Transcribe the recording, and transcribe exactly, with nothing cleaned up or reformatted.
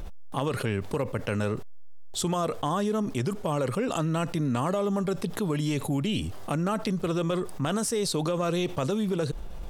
அவர்கள் புறப்பட்டனர். சுமார் ஆயிரம் எதிர்ப்பாளர்கள் அந்நாட்டின் நாடாளுமன்றத்திற்கு வெளியே கூடி அந்நாட்டின் பிரதமர் மனசே சொகவாரே பதவி விலக